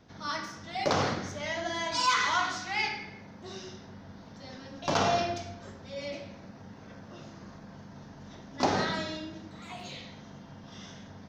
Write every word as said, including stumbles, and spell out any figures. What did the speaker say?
Heart straight. Seven. Heart straight. Seven. Eight. Eight. Nine.